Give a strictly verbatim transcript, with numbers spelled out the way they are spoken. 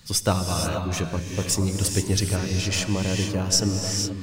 to stává, jako, že pak, pak si někdo zpětně říká, ježišmarja, teď já jsem